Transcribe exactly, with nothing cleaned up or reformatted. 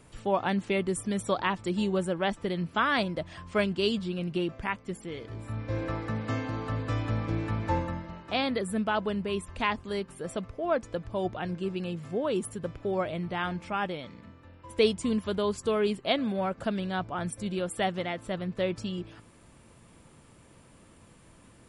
for unfair dismissal after he was arrested and fined for engaging in gay practices. And Zimbabwean-based Catholics support the Pope on giving a voice to the poor and downtrodden. Stay tuned for those stories and more coming up on Studio seven at seven thirty.